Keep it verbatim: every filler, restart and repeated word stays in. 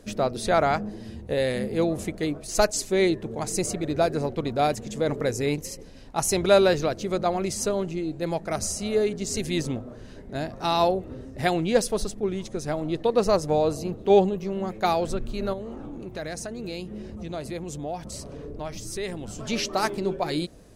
Estado do Ceará, é, eu fiquei satisfeito com a sensibilidade das autoridades que tiveram presentes. A Assembleia Legislativa dá uma lição de democracia e de civismo, né, ao reunir as forças políticas, reunir todas as vozes em torno de uma causa que não interessa a ninguém, de nós vermos mortes, nós sermos destaque no país.